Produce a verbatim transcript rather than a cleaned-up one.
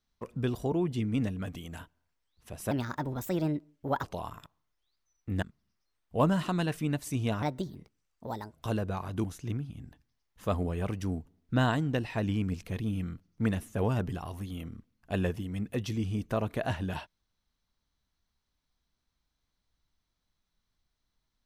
بالخروج من المدينة، فسمع أبو بصير وأطاع. نعم، وما حمل في نفسه على الدين ولا انقلب عدو المسلمين، فهو يرجو ما عند الحليم الكريم من الثواب العظيم الذي من أجله ترك أهله